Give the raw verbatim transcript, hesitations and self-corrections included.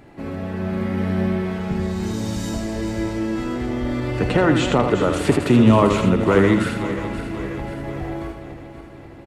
The carriage stopped about fifteen yards from the grave.